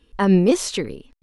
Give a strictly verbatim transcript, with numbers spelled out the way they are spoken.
A mystery.